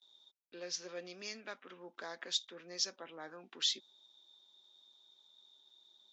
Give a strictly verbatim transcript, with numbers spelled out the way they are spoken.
L'esdeveniment va provocar que es tornés a parlar d'un possible